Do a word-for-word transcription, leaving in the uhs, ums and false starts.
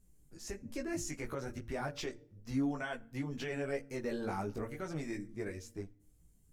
Se chiedessi che cosa ti piace di una, di un genere e dell'altro, che cosa mi di- diresti?